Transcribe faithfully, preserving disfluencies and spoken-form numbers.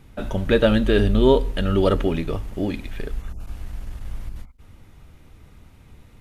completamente desnudo en un lugar público. Uy, qué feo.